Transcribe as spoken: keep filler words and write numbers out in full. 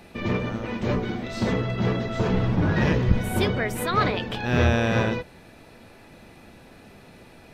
Supersonic. Uh...